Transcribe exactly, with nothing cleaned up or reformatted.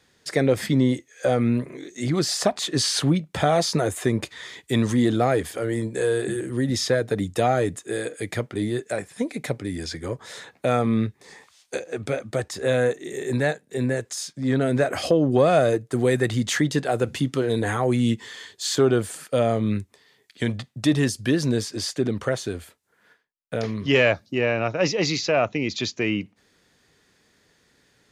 Gandolfini, um, he was such a sweet person, I think, in real life. I mean, uh, really sad that he died uh, a couple of years, I think a couple of years ago. Um, uh, but but uh, in that in that you know in that whole world, the way that he treated other people and how he sort of um, you know did his business is still impressive. Um, yeah, yeah. And as, as you say, I think it's just the.